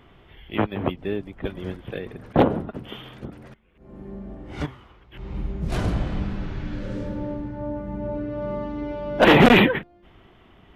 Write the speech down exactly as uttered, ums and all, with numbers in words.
Even if he did, he couldn't even say it.